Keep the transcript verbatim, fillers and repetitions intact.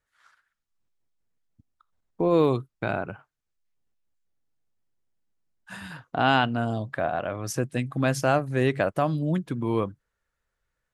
Pô, cara. Ah, não, cara. Você tem que começar a ver, cara. Tá muito boa.